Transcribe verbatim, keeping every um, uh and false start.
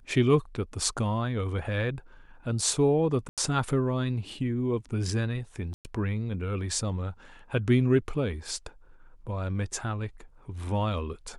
She looked at the sky overhead and saw that the sapphirine hue of the zenith in spring and early summer had been replaced by a metallic violet